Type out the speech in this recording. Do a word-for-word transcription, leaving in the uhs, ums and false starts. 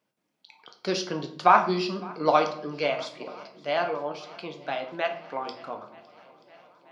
Tusken de twa huzen leit in gersfield, dêrlâns kinst by it merkplein komme.